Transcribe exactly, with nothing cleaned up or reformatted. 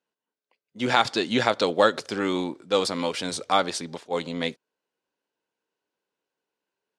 you have to you have to work through those emotions obviously before you make